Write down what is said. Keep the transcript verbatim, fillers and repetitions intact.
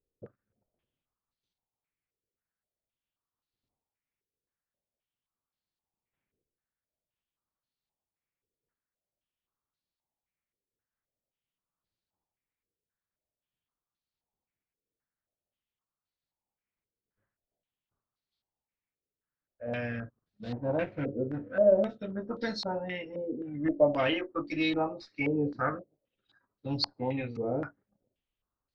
É, bem interessante. Eu, é, eu também estou pensando em, em, em vir para Bahia, porque eu queria ir lá nos cânions, sabe? Tem uns cânions lá.